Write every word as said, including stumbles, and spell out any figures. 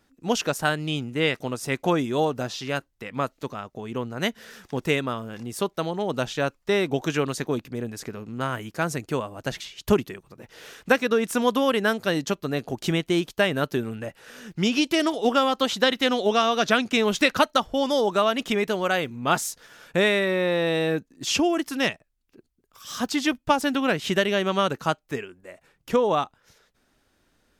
もしくはさんにんでこのせこいを出し合って、まあとかこういろんなねもうテーマに沿ったものを出し合って極上のせこい決めるんですけど、まあいかんせん今日は私一人ということで、だけどいつも通りなんかちょっとねこう決めていきたいなというので、右手の小川と左手の小川がじゃんけんをして勝った方の小川に決めてもらいます。えー、勝率ね はちじゅっパーセント ぐらい左が今まで勝ってるんで、今日は